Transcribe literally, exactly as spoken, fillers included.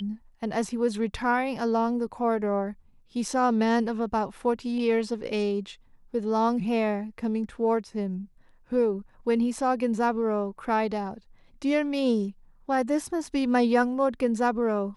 and as he was retiring along the corridor, he saw a man of about forty years of age, with long hair, coming towards him, who, when he saw Genzaburo, cried out, "Dear me! Why, this must be my young lord Genzaburo,